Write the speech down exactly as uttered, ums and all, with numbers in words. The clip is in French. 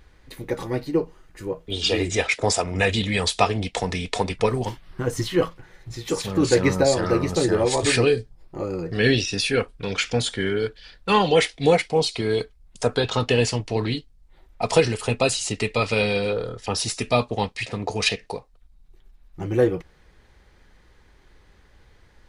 qui font quatre-vingts kilos, tu vois. Oui, j'allais dire, je pense, à mon avis, lui, en sparring, il prend des, il prend des poids lourds. Hein. Ah, c'est sûr. C'est sûr, surtout au Daghestan, Daghestan, il doit avoir des... Ouais, ouais. Mais oui, c'est sûr. Donc, je pense que... Non, moi, je, moi, je pense que ça peut être intéressant pour lui. Après, je le ferais pas si c'était pas... euh, Enfin, si c'était pas pour un putain de gros chèque, quoi. Non, mais là, il va